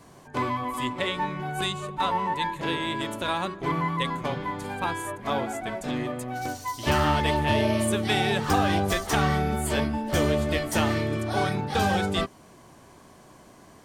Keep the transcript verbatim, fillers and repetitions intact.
Sie hängt sich an den Krebs dran und der kommt fast aus dem Tritt. Ja, der Krebs will heute tanzen durch den Sand und durch die